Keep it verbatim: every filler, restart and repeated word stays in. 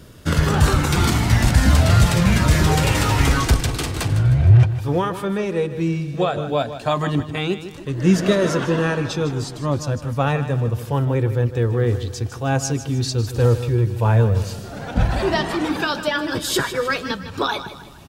If it weren't for me, they'd be... What, what, covered in paint? Hey, these guys have been at each other's throats. I provided them with a fun way to vent their rage. It's a classic use of therapeutic violence. That time you fell down, I shot you right in the butt.